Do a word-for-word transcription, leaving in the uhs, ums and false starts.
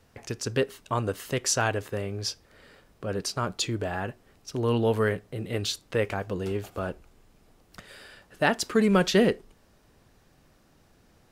It's a bit on the thick side of things, but it's not too bad. It's a little over an inch thick, I believe, but that's pretty much it.